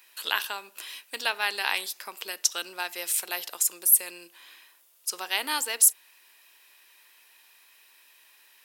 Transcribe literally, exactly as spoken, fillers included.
Lacher mittlerweile eigentlich komplett drin, weil wir vielleicht auch so ein bisschen souveräner, selbst